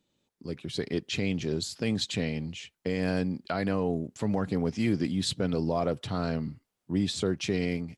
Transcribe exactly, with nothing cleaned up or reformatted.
like you're saying, it changes, things change. And I know from working with you that you spend a lot of time researching